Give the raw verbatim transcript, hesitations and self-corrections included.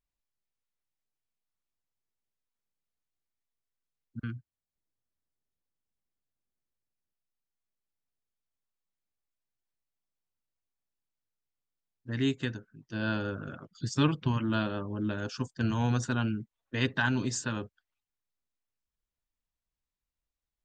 إمم. ده ليه كده؟ أنت خسرت ولا ولا شفت إن هو مثلا بعدت عنه؟ إيه السبب؟